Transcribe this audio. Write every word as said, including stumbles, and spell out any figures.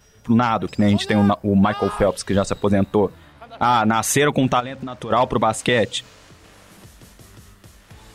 pro nado, que nem a gente tem o, o Michael Phelps, que já se aposentou. Ah, nasceram com talento natural pro basquete.